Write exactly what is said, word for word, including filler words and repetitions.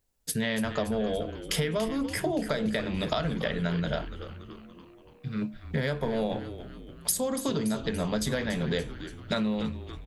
ですね。なんかもう、ケバブ協会みたいなものがあるみたいで、なんなら。うん。いや、やっぱもう、ソウルフードになってるのは間違いないので、あの、